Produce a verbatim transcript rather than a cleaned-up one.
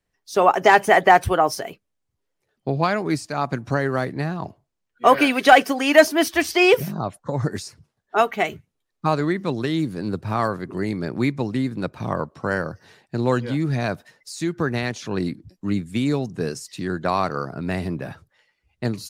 So that's that's what I'll say. Well, why don't we stop and pray right now? Okay, yeah. Would you like to lead us, Mister Steve? Yeah, of course. Okay. Father, we believe in the power of agreement. We believe in the power of prayer. And Lord, yeah. you have supernaturally revealed this to your daughter, Amanda. And